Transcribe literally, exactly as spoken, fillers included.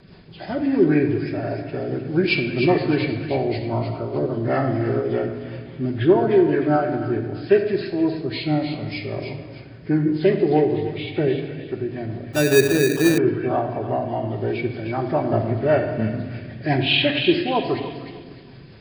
How do you read the fact uh, that recent, the most recent polls, Mark, I wrote them down here, that the majority of the American people, fifty-four percent or so, didn't think the world was a state to begin with. They did agree with Barack Obama on the basic thing. I'm talking about today. Mm-hmm. And sixty-four percent